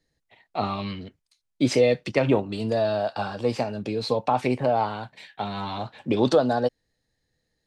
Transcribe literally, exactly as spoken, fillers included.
嗯，一些比较有名的呃内向人，比如说巴菲特啊，啊、牛顿啊，